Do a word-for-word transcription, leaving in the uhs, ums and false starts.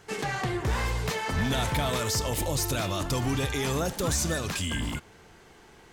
Na Colors of Ostrava to bude i letos velký.